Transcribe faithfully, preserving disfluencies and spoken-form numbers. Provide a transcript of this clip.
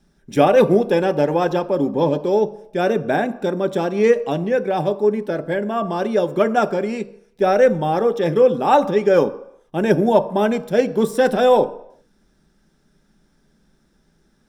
જ્યારે હું તેના દરવાજા પર ઊભો હતો ત્યારે બેંક કર્મચારીએ અન્ય ગ્રાહકોની તરફેણમાં મારી અવગણના કરી ત્યારે મારો ચહેરો લાલ થઈ ગયો અને હું અપમાનિત થઈ ગુસ્સે થયો.